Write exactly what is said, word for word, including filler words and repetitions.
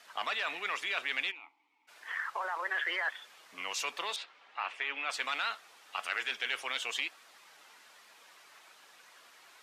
Amaya, muy buenos días, bienvenida. Hola, buenos días. Nosotros, hace una semana, a través del teléfono, eso sí,